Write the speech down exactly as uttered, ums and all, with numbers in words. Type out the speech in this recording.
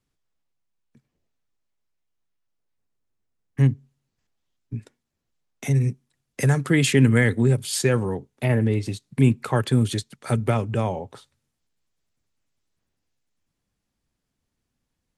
Hmm. And and I'm pretty sure in America we have several animes, just I mean cartoons just about dogs.